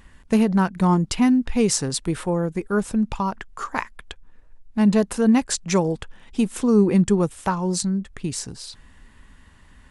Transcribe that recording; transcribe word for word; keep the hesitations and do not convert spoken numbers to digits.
They had not gone ten paces before the earthen pot cracked, and at the next jolt he flew into a thousand pieces.